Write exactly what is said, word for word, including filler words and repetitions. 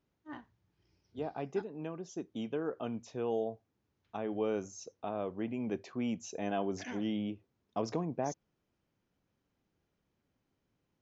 Yeah. Yeah, I didn't notice it either until I was uh, reading the tweets and I was re I was going back